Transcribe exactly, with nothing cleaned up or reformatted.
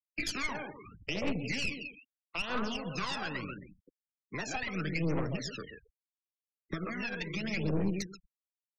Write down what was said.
So, indeed, I'm your Germany. That's not even the beginning of our history. But we're at the beginning of the new